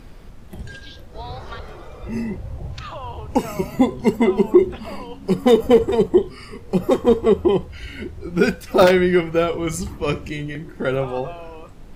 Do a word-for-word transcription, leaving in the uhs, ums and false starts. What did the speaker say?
Just wall my... Oh no! Oh no! The timing of that was fucking incredible. Uh-oh.